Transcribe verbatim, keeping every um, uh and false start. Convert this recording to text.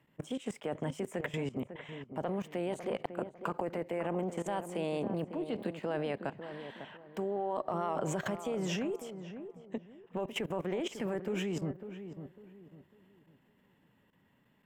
романтически относиться к жизни. Потому что если какой-то этой романтизации не будет у человека, то а, захотеть жить, вообще вовлечься в эту жизнь